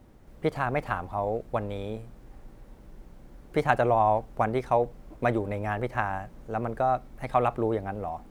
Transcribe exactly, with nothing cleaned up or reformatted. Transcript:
พี่ทาไม่ถามเขาวันนี้พี่ทาจะรอวันที่เขามาอยู่ในงานพี่ทาแล้วมันก็ให้เขารับรู้อย่างนั้นหรอ